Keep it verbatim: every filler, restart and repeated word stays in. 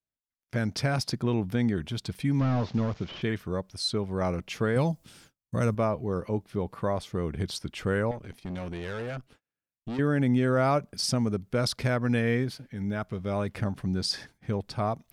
fantastic little vineyard just a few miles north of Schaefer up the Silverado Trail, right about where Oakville Crossroad hits the trail, if you know the area. Year in and year out, some of the best Cabernets in Napa Valley come from this hilltop.